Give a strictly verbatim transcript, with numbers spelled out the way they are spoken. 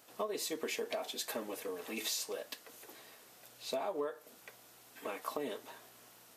All these Super Sure pouches come with a relief slit. So I work my clamp